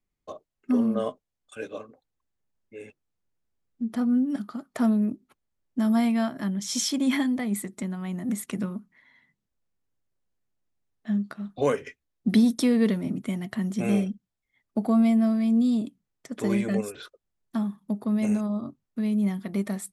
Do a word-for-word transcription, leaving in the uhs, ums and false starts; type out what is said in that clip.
あ、どんな、あれがあるの？え多分、なんか、多分、名前が、あの、シシリアンライスっていう名前なんですけど、なんか、おい。B 級グルメみたいな感じで、うん。お米の上に、ちょっとどういうレタス、ものですか？あ、お米うん。の上になんかレタス